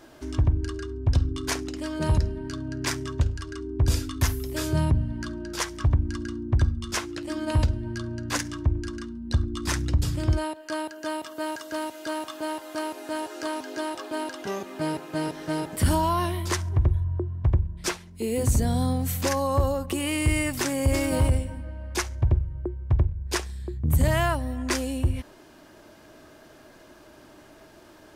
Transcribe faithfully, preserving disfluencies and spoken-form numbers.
Time is unforgiving. Tell me